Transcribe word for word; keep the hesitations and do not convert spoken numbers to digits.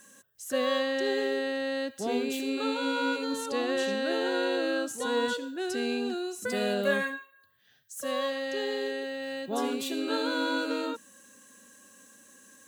Sitting still, sitting still, sitting. Won't you move?